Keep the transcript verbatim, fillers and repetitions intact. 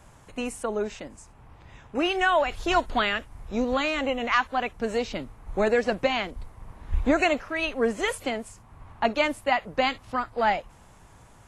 these solutions. We know at Heel Plant, you land in an athletic position where there's a bend. You're going to create resistance against that bent front leg.